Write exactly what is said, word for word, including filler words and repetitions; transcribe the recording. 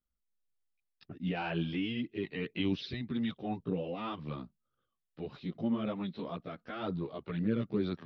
E ali é, é, eu sempre me controlava, porque como eu era muito atacado, a primeira coisa que